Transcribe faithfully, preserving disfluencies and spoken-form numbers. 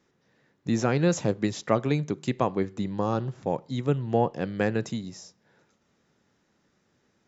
designers have been struggling to keep up with demand for even more amenities